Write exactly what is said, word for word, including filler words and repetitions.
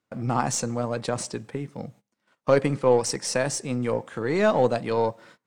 nice and well-adjusted people. Hoping for success in your career or that your